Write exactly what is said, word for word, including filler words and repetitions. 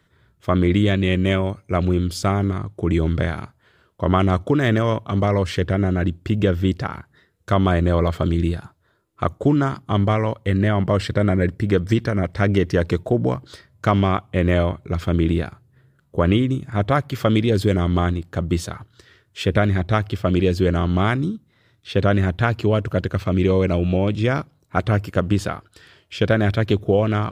Familia ni eneo la muhimu sana kuliombea. Kwa maana hakuna eneo ambalo shetani analipiga vita kama eneo la familia. Hakuna ambalo eneo ambalo shetani analipiga vita na target yake kubwa kama eneo la familia. Kwa nini? Hataki familia ziwe na amani kabisa. Shetani hataki familia ziwe na amani. Shetani hataki watu katika familia wawe na umoja. Hataki kabisa. Shetani hataki kuona